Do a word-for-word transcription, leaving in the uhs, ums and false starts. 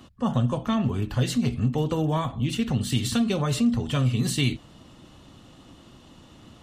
北韓國家媒體星期五報道話，與此同時，新嘅衛星圖像顯示